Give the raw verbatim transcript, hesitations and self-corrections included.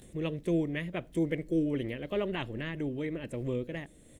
มึงลองจูนไหมแบบจูนเป็นกูอะไรเงี้ยแล้วก็ลองด่าหัวหน้าดูเว้ยมันอาจจะเวิร์กก็ได้